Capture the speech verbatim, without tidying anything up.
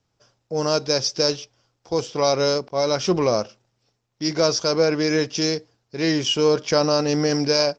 ona dəstək postları paylaşıblar. Biqaz xəbər verir ki, rejissor Kənan İmam də